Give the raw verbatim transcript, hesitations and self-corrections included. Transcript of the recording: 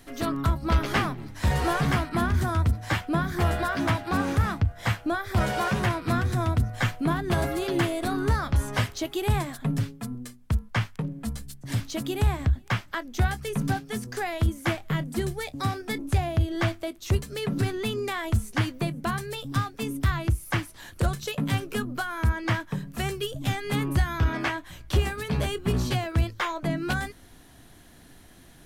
Jump off my hump, my hump, my hump, my hump, my hump, my hump, my hump, my hump, my hump, my lovely little lumps. Check it out, check it out. I drive these brothers crazy. I do it on the daily. They treat me really nicely. They buy me all these ices, Dolce and Gabbana, Fendi and Adana. Karen, they be sharing all their money.